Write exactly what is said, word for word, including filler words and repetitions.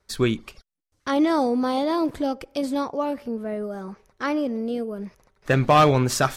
this week. I know, my alarm clock is not working very well. I need a new one. Then buy one this afternoon.